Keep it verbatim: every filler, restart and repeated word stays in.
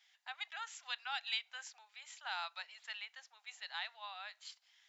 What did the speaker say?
I mean those were not latest movies lah but it's the latest movies that I watched